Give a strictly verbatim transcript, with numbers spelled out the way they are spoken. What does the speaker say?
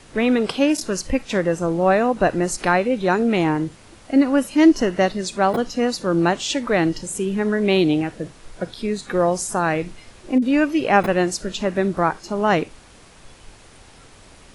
Raymond Case was pictured as a loyal but misguided young man, and it was hinted that his relatives were much chagrined to see him remaining at the accused girl's side in view of the evidence which had been brought to light.